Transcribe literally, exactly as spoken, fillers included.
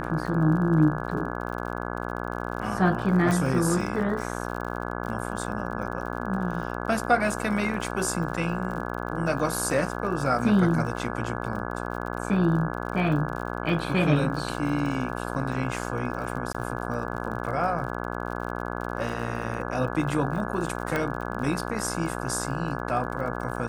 funcionou muito. Ah, Só que nas outras... não funcionou legal. Não. Mas parece que é meio tipo assim, tem um negócio certo pra usar, Sim. né? Pra cada tipo de planta. Sim, tem. É diferente. Eu lembro que, que quando a gente foi, a última vez que eu fui com ela pra comprar, é, ela pediu alguma coisa tipo, que era bem específica assim e tal, pra, pra fazer